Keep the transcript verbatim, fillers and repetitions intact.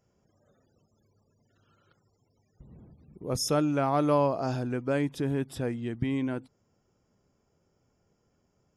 وصل على أهل بيته الطيبين